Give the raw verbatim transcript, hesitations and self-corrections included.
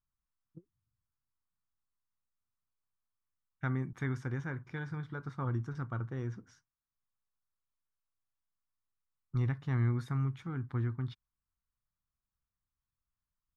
También, ¿te gustaría saber cuáles son mis platos favoritos aparte de esos? Mira que a mí me gusta mucho el pollo con chicken.